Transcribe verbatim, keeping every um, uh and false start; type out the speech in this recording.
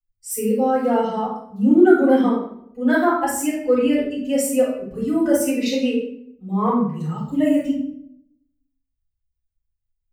सेवायाः न्यूनगुणः पुनः अस्य कोरियर् इत्यस्य उपयोगस्य विषये मां व्याकुलयति।